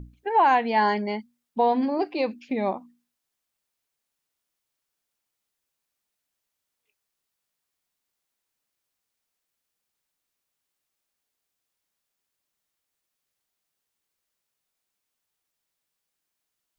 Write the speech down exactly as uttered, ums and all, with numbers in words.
var yani. Bağımlılık yapıyor.